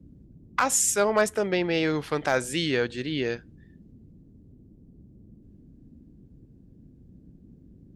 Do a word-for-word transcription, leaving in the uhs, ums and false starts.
ação, mas também meio fantasia, eu diria.